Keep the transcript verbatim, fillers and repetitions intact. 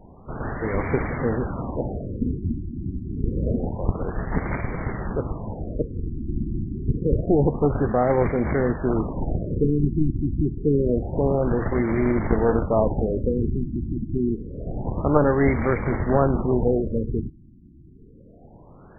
We'll put your Bibles and turn to Psalm fifty-two and stand as we read the Word of God today. Psalm fifty-two. I'm going to read verses one through eight.